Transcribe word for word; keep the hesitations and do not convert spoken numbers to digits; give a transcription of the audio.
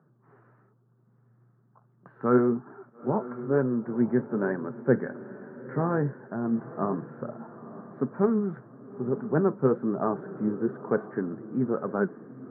So, what then do we give the name of figure? Try and answer. Suppose that when a person asks you this question, either about